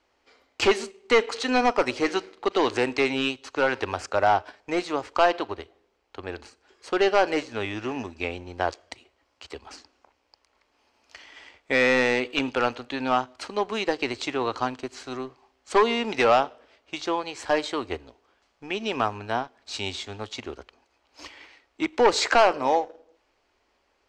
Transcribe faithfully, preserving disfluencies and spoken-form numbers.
削って、口の中で削ることを前提に作られてますから、ネジは深いところで止めるんです。それがネジの緩む原因になってきてます。えー、インプラントというのは、その部位だけで治療が完結する。そういう意味では、非常に最小限のミニマムな侵襲の治療だと。一方、歯科の